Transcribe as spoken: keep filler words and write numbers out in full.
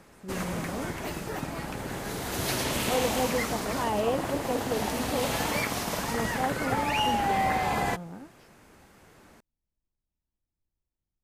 Sí, ¿no? Bueno, preguntamos a él porque si él dice, no está haciendo la